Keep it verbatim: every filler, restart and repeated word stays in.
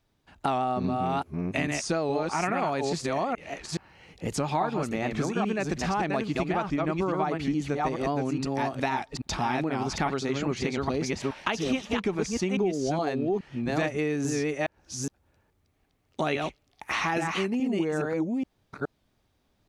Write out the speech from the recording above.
Um, uh, mm-hmm. and it, so well, I don't know. It's just, it's, it's a hard one, man. Because even at the time, like you think about the number of I Ps that they owned at that time when this conversation was taking place, I can't think of a single one that is like has anywhere